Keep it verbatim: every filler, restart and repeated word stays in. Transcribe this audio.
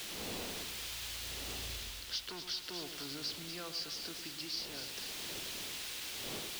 Стоп, стоп, засмеялся сто пятьдесят.